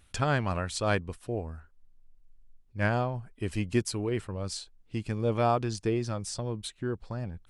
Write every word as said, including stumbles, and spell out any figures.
time on our side before. Now, if he gets away from us, he can live out his days on some obscure planet,